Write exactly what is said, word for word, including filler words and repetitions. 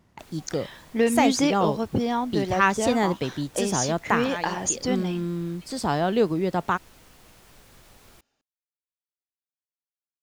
一个 size 要比他现在的 baby 至少要大一点，嗯，至少要六个月到八。